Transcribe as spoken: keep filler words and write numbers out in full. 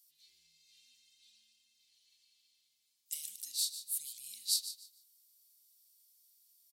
Έρωτες, φιλίες.